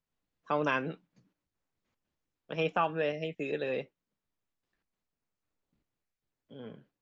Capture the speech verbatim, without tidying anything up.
เท่านั้นไม่ให้ซ่อมเลยให้ซื้อเลยอืม